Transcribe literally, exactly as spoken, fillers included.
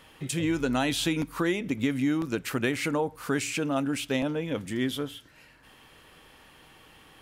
to you the Nicene Creed to give you the traditional Christian understanding of Jesus?